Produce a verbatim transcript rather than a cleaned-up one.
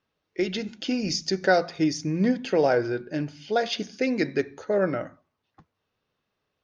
Agent Keys took out his neutralizer and flash-thinged the coroner.